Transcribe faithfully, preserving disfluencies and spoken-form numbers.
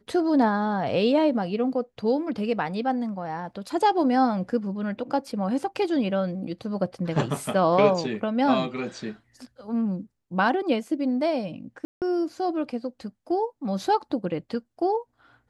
유튜브나 에이아이 막 이런 거 도움을 되게 많이 받는 거야. 또 찾아보면 그 부분을 똑같이 뭐 해석해준 이런 유튜브 같은 데가 있어. 그렇지. 어, 그러면, 그렇지. 음, 말은 예습인데 그 수업을 계속 듣고, 뭐 수학도 그래, 듣고,